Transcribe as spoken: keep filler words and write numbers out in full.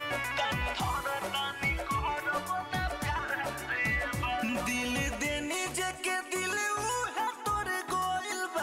दिल देनी जे के दिल